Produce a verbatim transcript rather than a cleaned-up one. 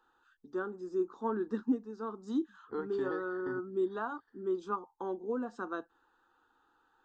le dernier des écrans, le dernier des ordis. Ok. Mais, euh, mais là, mais genre, en gros, là, ça va